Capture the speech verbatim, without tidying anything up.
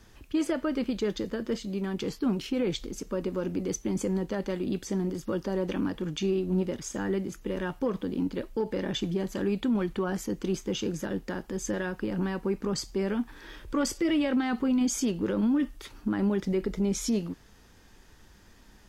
Piesa poate fi cercetată și din acest unghi, firește. Se poate vorbi despre însemnătatea lui Ibsen în dezvoltarea dramaturgiei universale, despre raportul dintre opera și viața lui tumultuoasă, tristă și exaltată, săracă, iar mai apoi prosperă, prosperă, iar mai apoi nesigură, mult mai mult decât nesigură.